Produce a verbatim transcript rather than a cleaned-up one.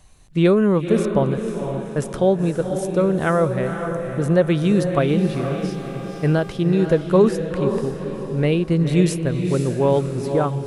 The owner of this bonnet has told me that the stone arrowhead was never used by Indians, in that he knew that ghost people made and used them when the world was young.